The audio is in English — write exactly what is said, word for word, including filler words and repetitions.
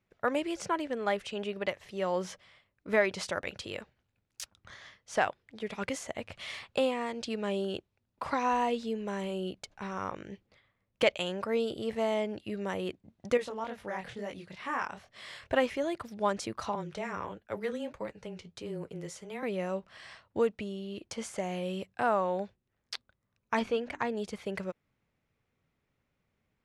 or maybe it's not even life-changing, but it feels very disturbing to you. So your dog is sick, and you might cry, you might um, get angry even, you might, there's a lot of reactions that you could have. But I feel like once you calm down, a really important thing to do in this scenario would be to say, oh, I think I need to think of a